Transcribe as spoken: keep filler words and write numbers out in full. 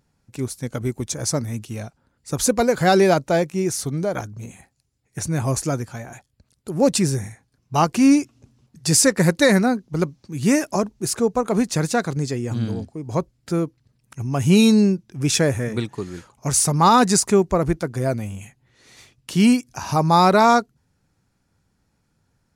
कि उसने कभी कुछ ऐसा नहीं किया। सबसे पहले ख्याल ये आता है कि सुंदर आदमी है, इसने हौसला दिखाया है। तो वो चीज़ें हैं। बाकी जिसे कहते हैं ना, मतलब ये, और इसके ऊपर कभी चर्चा करनी चाहिए हम लोगों को। बहुत महीन विषय है, बिल्कुल, बिल्कुल। और समाज इसके ऊपर अभी तक गया नहीं है कि हमारा